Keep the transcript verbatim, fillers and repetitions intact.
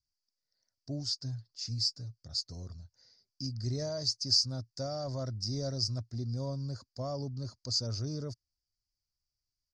Пусто, чисто, просторно, и грязь, теснота в орде разноплеменных палубных пассажиров